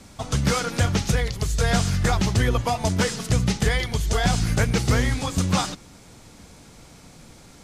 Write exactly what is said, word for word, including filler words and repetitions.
The gutter never changed my style. Got for real about my papers cause the game was wild and the fame was a block.